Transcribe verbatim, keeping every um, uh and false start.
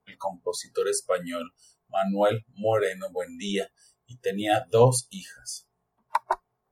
el compositor español Manuel Moreno Buendía y tenía dos hijas.